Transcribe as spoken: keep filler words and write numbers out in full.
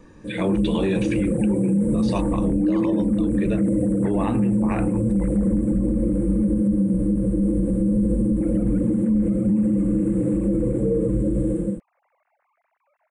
تحاول تغير فيه وتقول إن ده صح أو ده غلط أو كده، هو عنده عقله.